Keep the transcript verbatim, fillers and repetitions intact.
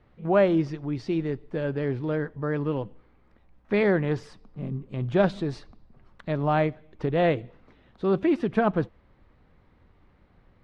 ways that we see that uh, there's very little fairness and, and justice in life today. So the Feast of Trumpets